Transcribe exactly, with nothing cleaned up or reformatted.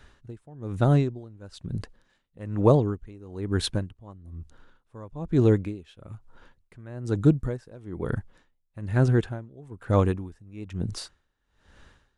they form a valuable investment, and well repay the labor spent upon them, for a popular geisha commands a good price everywhere, and has her time overcrowded with engagements.